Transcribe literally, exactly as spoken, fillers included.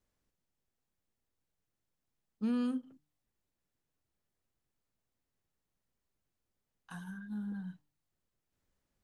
Hum. Ah.